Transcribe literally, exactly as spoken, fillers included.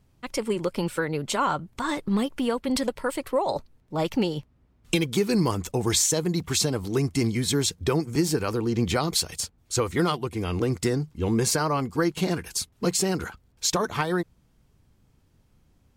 Actively looking for a new job, but might be open to the perfect role, like me. In a given month, over seventy percent of LinkedIn users don't visit other leading job sites. So if you're not looking on LinkedIn, you'll miss out on great candidates like Sandra. Start hiring.